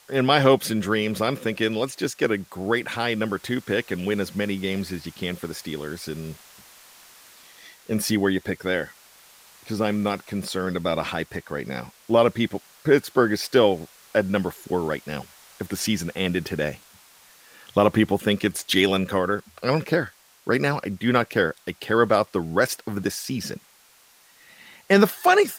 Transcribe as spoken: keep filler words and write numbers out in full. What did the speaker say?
in my hopes and dreams, I'm thinking let's just get a great high number two pick and win as many games as you can for the Steelers and and see where you pick there. Because I'm not concerned about a high pick right now. A lot of people, Pittsburgh is still at number four right now if the season ended today. A lot of people think it's Jalen Carter. I don't care. Right now, I do not care. I care about the rest of the season. And the funny,